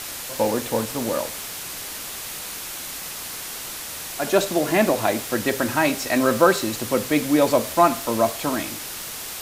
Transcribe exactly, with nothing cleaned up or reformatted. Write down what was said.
forward towards the world. Adjustable handle height for different heights and reverses to put big wheels up front for rough terrain.